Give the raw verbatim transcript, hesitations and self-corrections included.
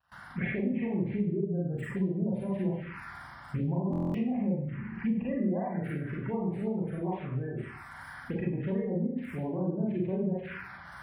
محتاجين شغل كتير جدا بس كل الناس واصله الموضوع ان احنا في كلمه واحده في الفور مش هو بتصلحها ازاي، لكن بالطريقه دي والله ما في فايده